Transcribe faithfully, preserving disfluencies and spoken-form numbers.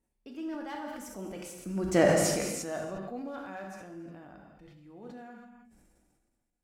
Ik denk dat we daar even context moeten schetsen. We komen uit een uh, periode